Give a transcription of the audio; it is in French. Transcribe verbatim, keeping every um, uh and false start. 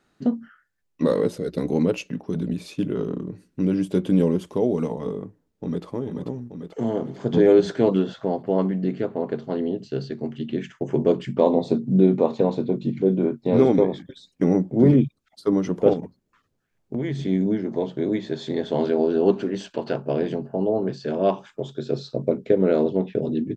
Bah ouais, ça va être un gros match du coup à domicile. Euh, on a juste à tenir le score ou alors euh, en mettre un et en mettre un. Ouais, après, tu regardes le score de score pour un but d'écart pendant quatre-vingt-dix minutes, c'est assez compliqué, je trouve. Faut pas que tu pars dans cette, de partir dans cette optique-là de tenir le Non, score. mais Parce que, si on peut- oui, ça, moi je passe. prends. Oui, si, oui, je pense que oui, ça se finit sur un zéro zéro. Tous les supporters parisiens prendront, mais c'est rare. Je pense que ça ne sera pas le cas, malheureusement, qu'il y aura des buts.